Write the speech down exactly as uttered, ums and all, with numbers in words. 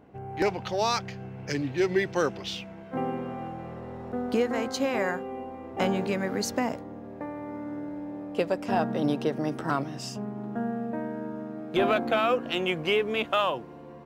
Give a clock, and you give me purpose. Give a chair, and you give me respect. Give a cup, and you give me promise. Give a coat, and you give me hope.